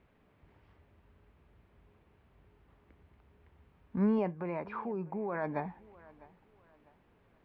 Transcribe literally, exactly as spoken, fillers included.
нет блядь хуй города